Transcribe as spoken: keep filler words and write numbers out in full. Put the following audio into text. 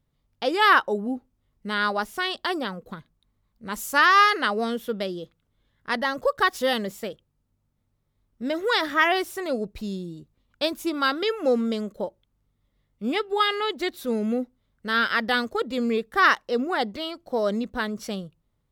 Ɛyɛ a owu na wasan anya nkwa, na saa na wɔn nso bɛyɛ. Adanko ka kyerɛɛ no sɛ, “Me ho ɛhare sene wo pii, enti ma me mmom menkɔ.” Nweboa no gye too mu, na adanko de mmirika a emu yɛ den kɔɔ nnipa nkyɛn.